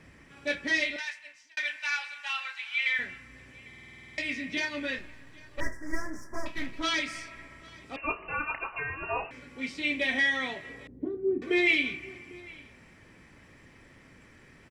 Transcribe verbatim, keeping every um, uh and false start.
that pay less than seven thousand dollars a year. Ladies and gentlemen, that's the unspoken price of we seem to herald. Come with me.